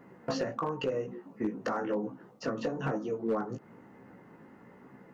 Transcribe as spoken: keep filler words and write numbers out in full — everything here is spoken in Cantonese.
石崗嘅元大路就真係要搵